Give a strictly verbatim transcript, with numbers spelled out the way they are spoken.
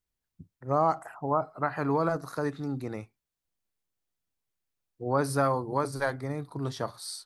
راح و... راح الولد خد اتنين جنيه، ووزع وزع الجنيه لكل شخص.